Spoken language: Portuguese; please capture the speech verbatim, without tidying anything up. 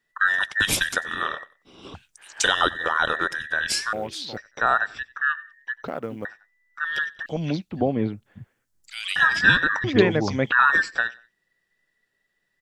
Nossa, caramba. Ficou muito bom mesmo. Vamos ver, né, como é que